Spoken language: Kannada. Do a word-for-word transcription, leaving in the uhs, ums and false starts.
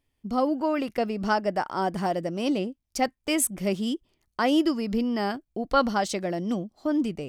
ಭೌಗೋಳಿಕ ವಿಭಾಗದ ಆಧಾರದ ಮೇಲೆ ಛತ್ತೀಸ್‌ಘಹಿ ಐದು ವಿಭಿನ್ನ ಉಪಭಾಷೆಗಳನ್ನು ಹೊಂದಿದೆ.